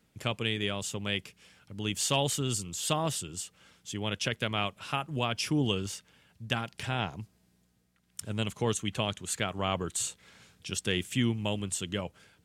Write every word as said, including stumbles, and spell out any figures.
company. They also make, I believe, salsas and sauces. So you want to check them out, hot wachulas dot com. And then, of course, we talked with Scott Roberts just a few moments ago.